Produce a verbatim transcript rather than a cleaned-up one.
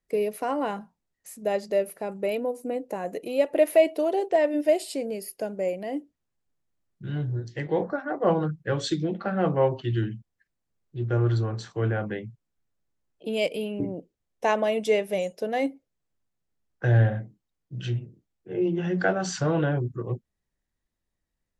que eu ia falar. A cidade deve ficar bem movimentada. E a prefeitura deve investir nisso também, né? Uhum. É igual o carnaval, né? É o segundo carnaval aqui de, de Belo Horizonte, se for olhar bem. Em, em tamanho de evento, né? É, de, e arrecadação, né?